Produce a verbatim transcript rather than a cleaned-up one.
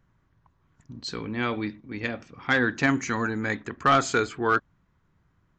And so now we, we have a higher temperature in order to make the process work.